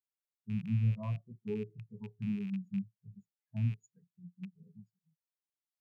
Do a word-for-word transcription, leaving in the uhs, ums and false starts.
Und unser Rat wird deutlich darauf hingewiesen, dass es kein Zweck der Grundordnung sei.